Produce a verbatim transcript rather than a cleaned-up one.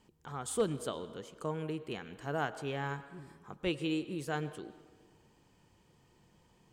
啊，顺走就是讲你踮踏踏车，啊，爬去玉山主。